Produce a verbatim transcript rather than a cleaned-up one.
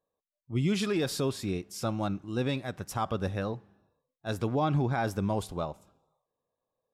We usually associate someone living at the top of the hill as the one who has the most wealth.